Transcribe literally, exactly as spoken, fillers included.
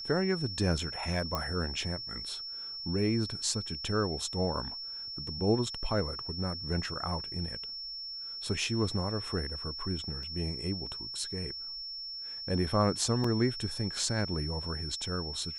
Fairy of the Desert had, by her enchantments, raised such a terrible storm that the boldest pilot would not venture out in it, so she was not afraid of her prisoners being able to escape, and he found it some relief to think sadly over his terrible situation.